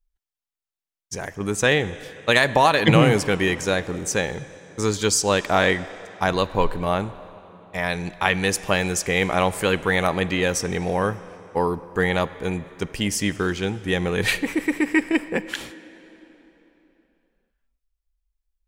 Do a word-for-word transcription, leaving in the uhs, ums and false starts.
Exactly the same. Like, I bought it knowing it was going to be exactly the same. Because it's just like, I I love Pokemon, and I miss playing this game. I don't feel like bringing out my D S anymore, or bringing up in the P C version, the emulator.